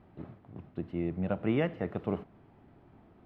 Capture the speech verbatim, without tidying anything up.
вот эти мероприятия, о которых